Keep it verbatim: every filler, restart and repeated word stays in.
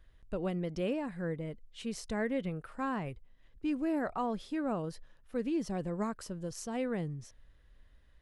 But when Medea heard it, she started and cried, "Beware, all heroes, for these are the rocks of the Sirens."